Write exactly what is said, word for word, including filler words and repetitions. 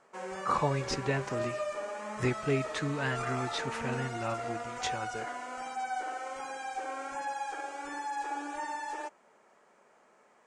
Coincidentally, they played two androids who fell in love with each other.